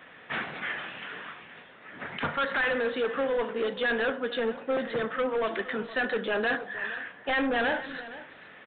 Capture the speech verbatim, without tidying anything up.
The first item is the approval of the agenda, which includes the approval of the consent agenda and minutes.